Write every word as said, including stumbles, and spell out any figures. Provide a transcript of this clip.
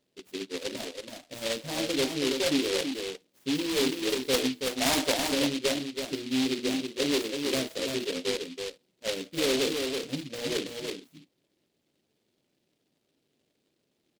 这个呃，它这个是是有十月九分，然后总共是这样是这样，是这样，而且而且它小是很多很多，呃，第二位，第二位，很多位，很多位。